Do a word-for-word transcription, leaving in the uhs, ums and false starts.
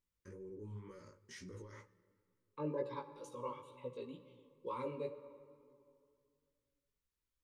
ونجوم شباك واحد. عندك حق صراحة في الحتة دي. وعندك